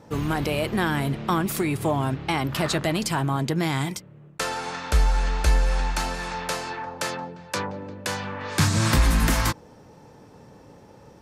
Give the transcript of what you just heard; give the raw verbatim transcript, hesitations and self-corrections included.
Monday at nine on Freeform, and catch up anytime on demand.